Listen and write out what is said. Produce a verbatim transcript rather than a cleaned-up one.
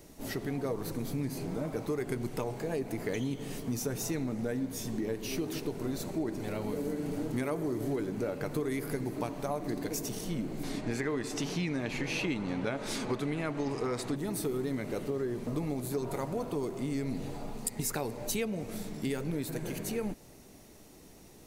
В шопенгауэровском смысле, да, которая как бы толкает их, и они не совсем отдают себе отчет, что происходит. Мировой. Мировой воли, да, которая их как бы подталкивает как стихию. Здесь такое стихийное ощущение, да. Вот у меня был студент в свое время, который думал сделать работу и искал тему, и одну из таких тем